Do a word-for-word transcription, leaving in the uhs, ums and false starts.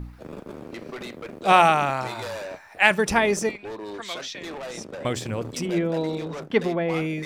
Uh, advertising, promotions, promotional deals, giveaways.